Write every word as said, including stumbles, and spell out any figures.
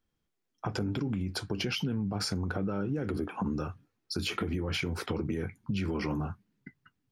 A ten drugi, co pociesznym basem gada, jak wygląda? Zaciekawiła się w torbie dziwożona.